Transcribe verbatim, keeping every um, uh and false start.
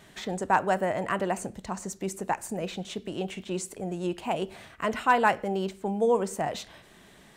about whether an adolescent pertussis booster vaccination should be introduced in the U K and highlight the need for more research.